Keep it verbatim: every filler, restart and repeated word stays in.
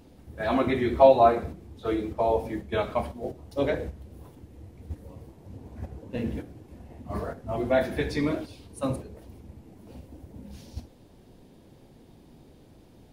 Okay, I'm going to give you a call light so you can call if you get uncomfortable. Okay. Thank you. All right. I'll be back in fifteen minutes. Sounds good.